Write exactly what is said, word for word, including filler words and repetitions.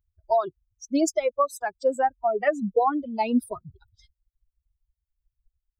all. These type of structures are called as bond line formula.